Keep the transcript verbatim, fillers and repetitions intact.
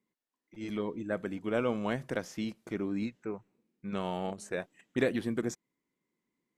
Y, lo, y la película lo muestra así, crudito. No, o sea, mira, yo siento que